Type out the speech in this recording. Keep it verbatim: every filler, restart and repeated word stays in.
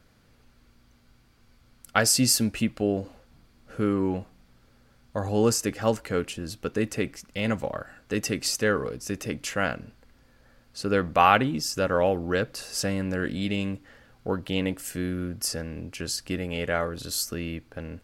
I see some people who are holistic health coaches, but they take Anavar, they take steroids, they take Tren. So their bodies that are all ripped, saying they're eating organic foods and just getting eight hours of sleep and